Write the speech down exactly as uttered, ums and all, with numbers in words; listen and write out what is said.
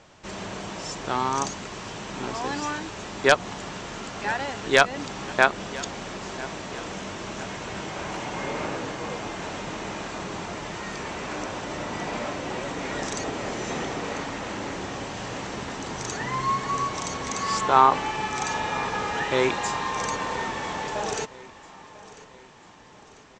Stop. All in one? Yep. Got it? Yep. Good? Yep. Yep. Stop. Eight.